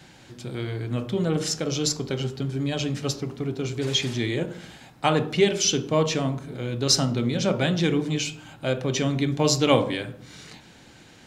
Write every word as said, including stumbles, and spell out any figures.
No, tunel w Skarżysku, także w tym wymiarze infrastruktury też wiele się dzieje, ale pierwszy pociąg do Sandomierza będzie również pociągiem po Zdrowie.